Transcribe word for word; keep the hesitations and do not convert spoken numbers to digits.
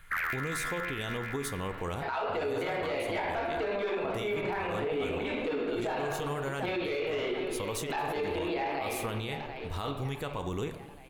ঊনৈছশ তিৰানব্বৈ চনৰ পৰা চনৰ দ্বাৰা চলচ্চিত্ৰসমূহত আশ্ৰানীয়ে ভাল ভূমিকা পাবলৈ